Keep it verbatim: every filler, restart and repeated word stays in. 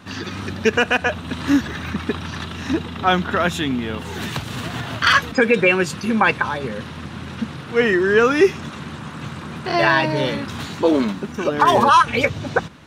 I'm crushing you. I took a damage to my tire. Wait, really? Yeah, I did. Boom. That's hilarious. Oh, hi!